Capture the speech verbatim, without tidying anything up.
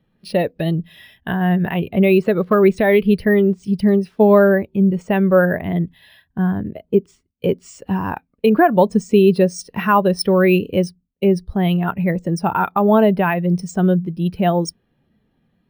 And um, I, I know you said before we started, he turns he turns four in December, and um, it's it's uh, incredible to see just how the story is is playing out, Harrison. So I, I want to dive into some of the details.